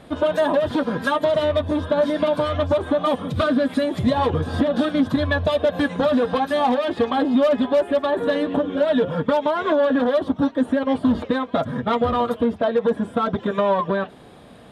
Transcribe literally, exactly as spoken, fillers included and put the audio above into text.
Mano é roxo, na moral no freestyle, meu mano, você não faz o essencial. Chego no instrumental da Pipolho, o boné é roxo, mas de hoje você vai sair com molho. Meu mano, olho roxo porque você não sustenta. Na moral no freestyle você sabe que não aguenta.